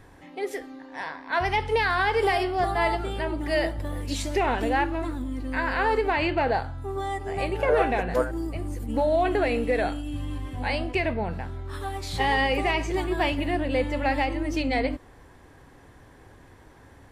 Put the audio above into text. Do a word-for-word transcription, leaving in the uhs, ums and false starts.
Means അവനത്തിന് ആര് live വന്നാലും നമുക്ക് ഇഷ്ടമാണ്. കാരണം ആ ഒരു വൈബ് അതാ. എനിക്കതുകൊണ്ടാണ് മീൻസ് ബോണ്ട് ഭയങ്കര ഭയങ്കര ബോണ്ടാ. ഇത് ആക്ച്വലി എനിക്ക് ഭയങ്കര റിലേറ്റബിൾ ആ കാര്യം എന്ന് വെച്ച് കഴിഞ്ഞാല്